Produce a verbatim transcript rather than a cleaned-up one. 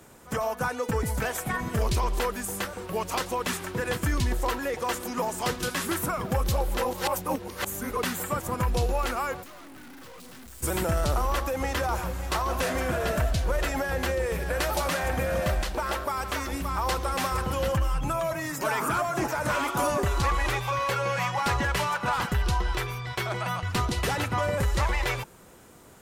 Your guy no go invest. Watch out for this, watch out for this. They dey feel me from Lagos to Los Angeles. Listen, watch out for us, no. See the this on number one hype. Tonight, I want the media, I want the music. Where the men dey, they never men dey. Back party, I want a mato. No reason, for example, no reason, I go. Give me the photo, you want your butter.